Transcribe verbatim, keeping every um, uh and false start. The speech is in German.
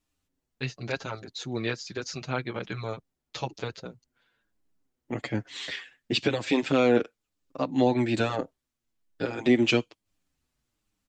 Welchen Wetter haben wir zu? Und jetzt die letzten Tage war halt immer Top-Wetter. Okay. Ich bin auf jeden Fall ab morgen wieder äh, Nebenjob.